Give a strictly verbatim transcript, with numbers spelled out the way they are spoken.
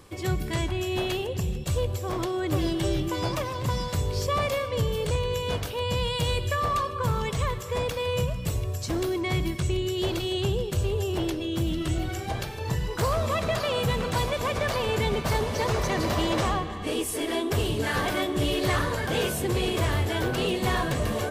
जो करे ठिठोली, शर्मीले खेतों को ढक ले चूनर पीली पीली। घूंघट में रंग पनघट में रंग चम चम चमकीला, देश रंगीला रंगीला, देश मेरा रंगीला।